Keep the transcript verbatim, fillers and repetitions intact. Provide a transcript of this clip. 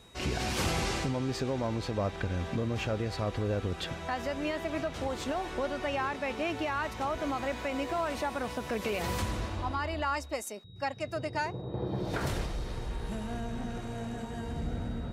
किया। तो मम्मी से कहो मामू से बात करें, दोनों शादियां साथ हो जाए तो अच्छा। हजरत मियाँ से भी तो पूछ लो, वो तो तैयार बैठे हैं कि आज खाओ तो मगरिब पे निकाह और इशा पर रुखसत करके आए। हमारी लाश पे से करके तो दिखाए।